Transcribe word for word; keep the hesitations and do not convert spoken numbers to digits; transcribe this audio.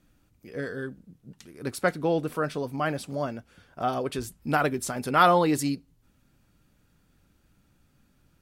or an expected goal differential of minus one, uh, which is not a good sign. So not only is he